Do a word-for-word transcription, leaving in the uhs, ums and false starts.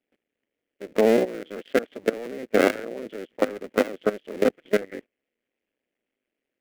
The goal is accessibility to Iowans as part of the process of representing